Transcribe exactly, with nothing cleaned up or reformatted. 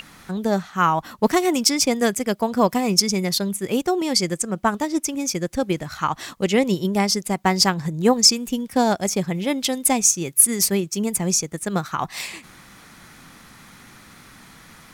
常的好，我看看你之前的这个功课，我看看你之前的生字，诶，都没有写得这么棒，但是今天写得特别的好。我觉得你应该是在班上很用心听课，而且很认真在写字，所以今天才会写得这么好。